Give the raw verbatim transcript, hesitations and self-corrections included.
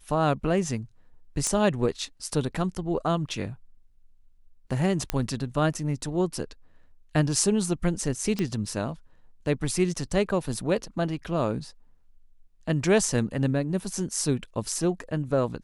fire blazing, beside which stood a comfortable armchair. The hands pointed invitingly towards it, and as soon as the prince had seated himself, they proceeded to take off his wet, muddy clothes and dress him in a magnificent suit of silk and velvet.